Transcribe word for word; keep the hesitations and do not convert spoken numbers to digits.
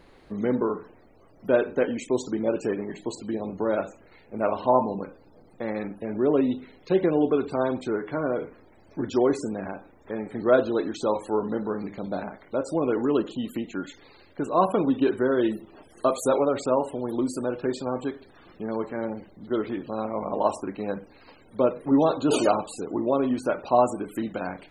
remember that, that you're supposed to be meditating, you're supposed to be on the breath, and that aha moment. And, and really taking a little bit of time to kind of rejoice in that and congratulate yourself for remembering to come back. That's one of the really key features. Because often we get very upset with ourselves when we lose the meditation object. You know, we kind of go to teeth, oh, I lost it again. But we want just the opposite. We want to use that positive feedback